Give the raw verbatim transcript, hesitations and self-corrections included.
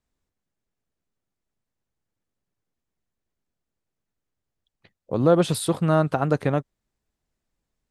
والله يا باشا السخنة انت عندك هناك